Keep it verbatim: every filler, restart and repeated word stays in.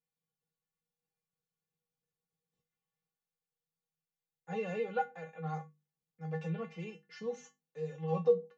ايوه ايوه، لا انا انا بكلمك في ايه، شوف آه، الغضب